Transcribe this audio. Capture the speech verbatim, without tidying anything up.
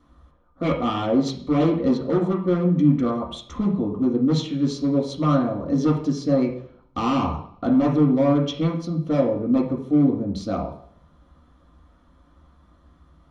Her eyes, bright as overgrown dewdrops, twinkled with a mischievous little smile, as if to say, "Ah, another large, handsome fellow to make a fool of himself."